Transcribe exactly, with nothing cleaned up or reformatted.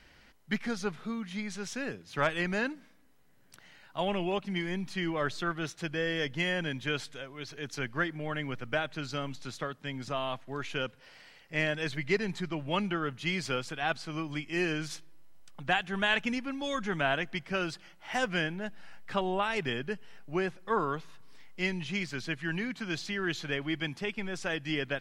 because of who Jesus is, right? Amen? I want to welcome you into our service today again, and just it was, it's a great morning with the baptisms to start things off, worship. And as we get into the wonder of Jesus, it absolutely is that dramatic and even more dramatic because heaven collided with earth in Jesus. If you're new to the series today, we've been taking this idea that